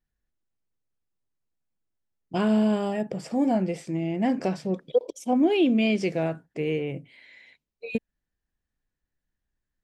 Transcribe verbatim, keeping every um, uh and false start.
ああ、やっぱそうなんですね。なんかそう、ちょっと寒いイメージがあって、